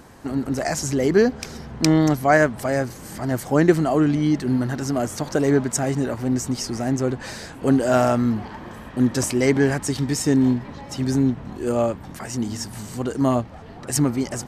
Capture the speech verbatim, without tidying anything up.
Und unser erstes Label war ja, war ja, waren ja Freunde von Autolied und man hat das immer als Tochterlabel bezeichnet, auch wenn das nicht so sein sollte. Und, ähm, und das Label hat sich ein bisschen, sich ein bisschen, ja, weiß ich nicht, es wurde immer, es ist immer wenig, also